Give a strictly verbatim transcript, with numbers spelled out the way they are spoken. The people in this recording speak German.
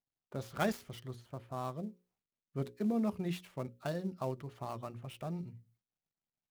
Das Reißverschlussverfahren wird immer noch nicht von allen Autofahrern verstanden.